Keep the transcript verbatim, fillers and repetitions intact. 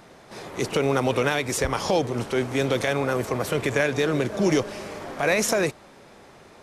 Esto en una motonave que se llama Hope, lo estoy viendo acá en una información que trae el diario El Mercurio. Para esa